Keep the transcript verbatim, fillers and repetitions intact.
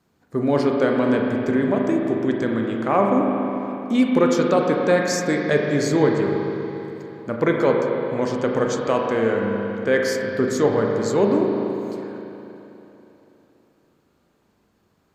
Ви можете мене підтримати, купити мені каву і прочитати тексти епізодів. Наприклад, можете прочитати текст до цього епізоду